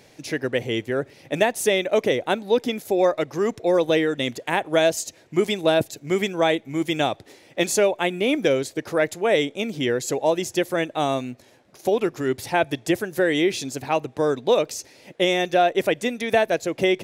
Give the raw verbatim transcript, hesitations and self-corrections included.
trigger behavior, and that's saying, okay, I'm looking for a group or a layer named at rest, moving left, moving right, moving up. And so I named those the correct way in here, so all these different um, folder groups have the different variations of how the bird looks. And uh, if I didn't do that, that's okay,